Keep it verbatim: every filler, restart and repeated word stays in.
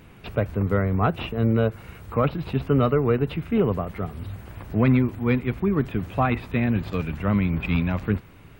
respect them very much, and uh, of course it's just another way that you feel about drums. When you, when, if we were to apply standards, though, to drumming, Gene, now for